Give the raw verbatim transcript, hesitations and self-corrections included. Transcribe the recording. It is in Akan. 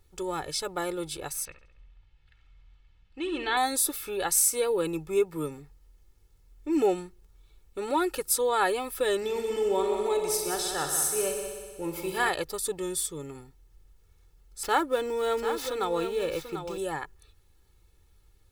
do a ehye biology ase. Ni nyinaa nso firi ase wɔ anibuebure mu. Mmom, mmoa nketewa a yɛmfa ani hunu wɔn ho adesua hyɛ ase wɔn fi ha a ɛtɔ so do nsuo no. Saa bere no amu nso na wɔyɛ afidie a